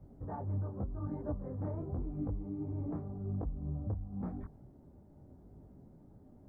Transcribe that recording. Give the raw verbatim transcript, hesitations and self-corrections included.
Cidade do futuro e do presente.